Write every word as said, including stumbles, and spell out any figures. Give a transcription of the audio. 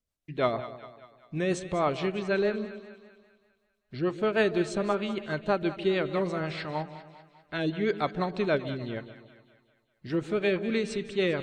Judas, n'est-ce pas Jérusalem? Je ferai de Samarie un tas de pierres dans un champ, un lieu à planter la vigne. Je ferai rouler ces pierres